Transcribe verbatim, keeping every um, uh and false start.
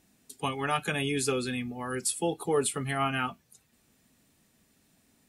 point, we're not going to use those anymore. It's full chords from here on out.